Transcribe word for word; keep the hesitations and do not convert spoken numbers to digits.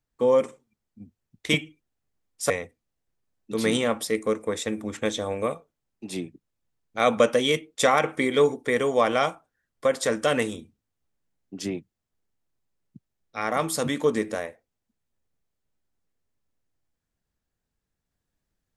और ठीक है। तो मैं ही जी आपसे एक और क्वेश्चन पूछना चाहूंगा। जी। आप बताइए, चार पैरों पैरों वाला पर चलता नहीं, जी। आराम सभी को देता है।